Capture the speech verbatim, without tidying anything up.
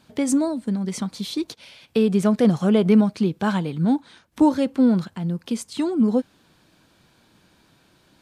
apaisement venant des scientifiques et des antennes relais démantelées parallèlement pour répondre à nos questions. Nous re-